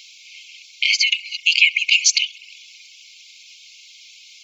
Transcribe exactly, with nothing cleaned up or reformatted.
As to the would-be can be passed down.